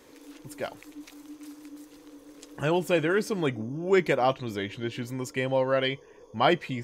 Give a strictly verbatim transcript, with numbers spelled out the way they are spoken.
Let's go. I will say there is some like wicked optimization issues in this game already. My P